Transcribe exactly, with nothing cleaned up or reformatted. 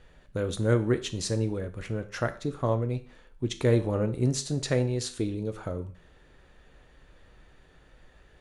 There was no richness anywhere, but an attractive harmony which gave one an instantaneous feeling of home.